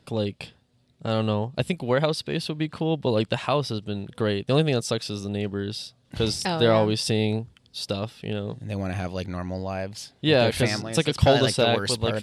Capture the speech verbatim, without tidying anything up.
like, I don't know. I think warehouse space would be cool, but like the house has been great. The only thing that sucks is the neighbors because oh, they're yeah. always seeing stuff, you know. And they want to have like normal lives. Yeah, because it's like a cul-de-sac like with like